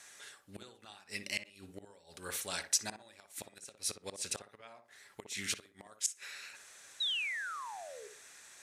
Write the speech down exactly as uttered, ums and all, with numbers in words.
will not in any world reflect not only how fun this episode was to talk about, which usually marks